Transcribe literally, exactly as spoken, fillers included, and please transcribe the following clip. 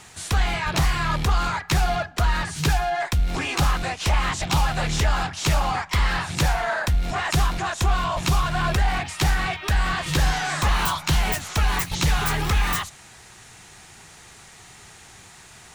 Slam out, barcode blaster. We want the cash or the junk you're after. Press up control for the mixtape master. Self-infection.